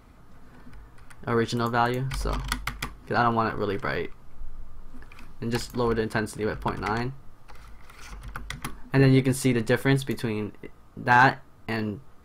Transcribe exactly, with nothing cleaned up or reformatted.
original value, so because I don't want it really bright, and just lower the intensity by zero point nine, and then you can see the difference between that and